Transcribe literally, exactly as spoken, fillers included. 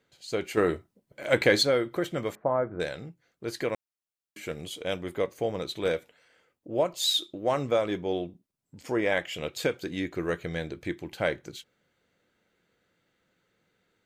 So true. Okay, so question number five then. Let's get on solutions, and we've got four minutes left. What's one valuable free action, a tip that you could recommend that people take that's